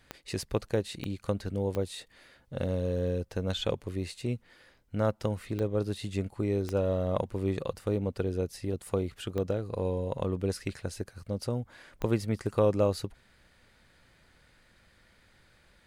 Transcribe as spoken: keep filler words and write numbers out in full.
się spotkać i kontynuować te nasze opowieści. Na tą chwilę bardzo Ci dziękuję za opowieść o Twojej motoryzacji, o Twoich przygodach, o, o lubelskich klasykach nocą. Powiedz mi tylko dla osób,